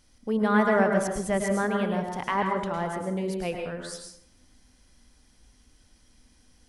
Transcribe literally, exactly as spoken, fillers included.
We neither of us possess money enough to advertise in the newspapers.